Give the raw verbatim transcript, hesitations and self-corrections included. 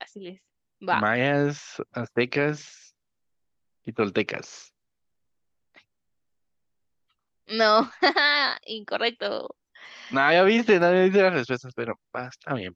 fáciles. Va. Mayas, aztecas y toltecas. No, incorrecto. No, ya viste, no ya viste las respuestas, pero va, está bien.